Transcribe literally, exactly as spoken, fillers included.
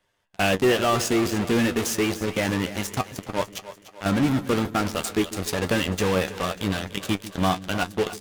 Uh, did it last season, doing it this season again, and it, it's tough to watch. Um, and even Fulham fans that I speak to say they don't enjoy it, but you know it keeps them up, and that's what